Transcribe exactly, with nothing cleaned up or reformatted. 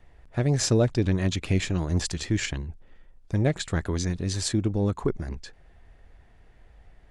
Having selected an educational institution, the next requisite is a suitable equipment.